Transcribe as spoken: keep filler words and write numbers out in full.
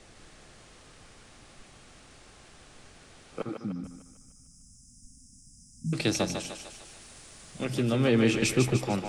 Ok, ça marche. Ok, non, mais, mais je, je peux comprendre.